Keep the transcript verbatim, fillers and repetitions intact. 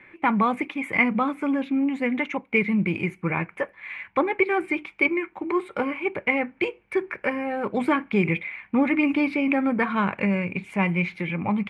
Yani bazı kes, e, bazılarının üzerinde çok derin bir iz bıraktı. Bana biraz Zeki Demirkubuz e, hep e, bir tık e, uzak gelir. Nuri Bilge Ceylan'ı daha e, içselleştiririm. Onu